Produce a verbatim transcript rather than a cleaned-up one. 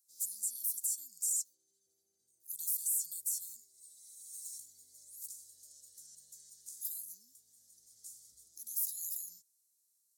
Wollen Sie Effizienz oder Faszination? Raum oder Freiraum?